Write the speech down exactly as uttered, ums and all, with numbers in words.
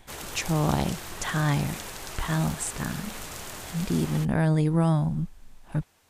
Troy, Tyre, Palestine, and even early Rome are